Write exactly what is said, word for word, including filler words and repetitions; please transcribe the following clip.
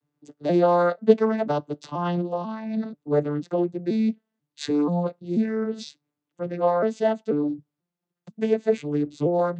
They are bickering about the timeline, whether it's going to be two years for the R S F to be officially absorbed